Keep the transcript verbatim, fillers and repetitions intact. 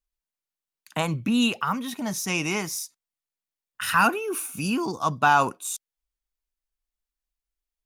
And B, I'm just going to say this. How do you feel about